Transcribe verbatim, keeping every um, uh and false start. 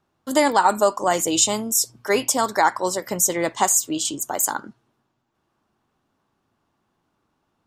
Because of their loud vocalizations, great-tailed grackles are considered a pest species by some.